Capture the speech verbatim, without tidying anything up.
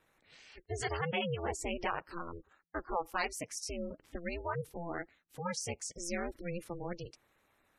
Visit Hyundai U S A dot com or call five six two, three one four, four six zero three for more details.